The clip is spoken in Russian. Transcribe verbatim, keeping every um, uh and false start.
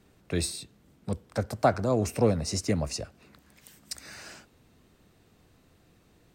То есть вот как-то так, да, устроена система вся.